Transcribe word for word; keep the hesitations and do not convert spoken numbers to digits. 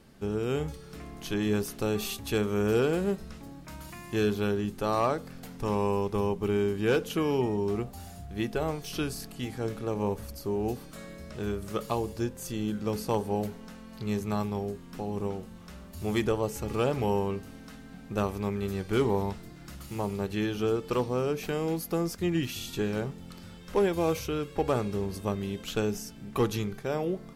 Czy jesteście wy? Jeżeli tak, to dobry wieczór. Witam wszystkich enklawowców w audycji losową, nieznaną porą. Mówi do was Remol. Dawno mnie nie było. Mam nadzieję, że trochę się stęskniliście, ponieważ pobędę z wami przez godzinkę.